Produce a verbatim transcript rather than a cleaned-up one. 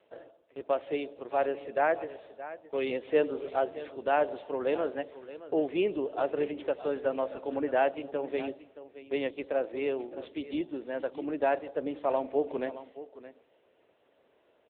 Eu passei por várias cidades, conhecendo as dificuldades, os problemas, né? Ouvindo as reivindicações da nossa comunidade, então venho, venho aqui trazer os pedidos, né, da comunidade e também falar um pouco, né,